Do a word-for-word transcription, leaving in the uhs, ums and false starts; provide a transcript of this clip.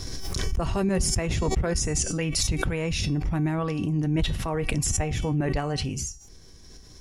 The homospatial process leads to creation primarily in the metaphoric and spatial modalities.